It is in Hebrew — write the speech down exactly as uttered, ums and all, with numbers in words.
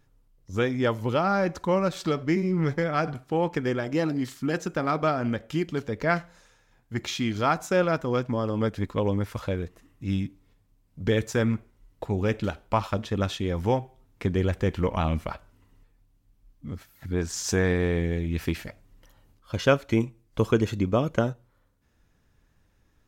והיא עברה את כל השלבים עד פה כדי להגיע למפלצת הלבה הענקית לתקה, וכשהיא רצה אליה, אתה רואה את מואנה עומדת והיא כבר לא מפחדת. היא בעצם קוראת לפחד שלה שיבוא כדי לתת לו אהבה. וזה יפיפה. חשבתי, תוך כדי שדיברת,